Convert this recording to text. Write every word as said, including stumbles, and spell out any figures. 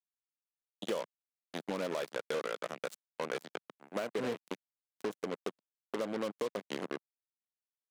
Joo, siis monenlaisia teorioitahan tässä on esitetty. Mä en tiedä, mm. mutta kyllä mun on totakin hyvin